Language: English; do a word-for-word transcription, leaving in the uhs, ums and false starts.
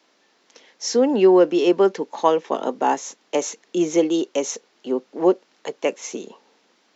Soon you will be able to call for a bus as easily as you would a taxi.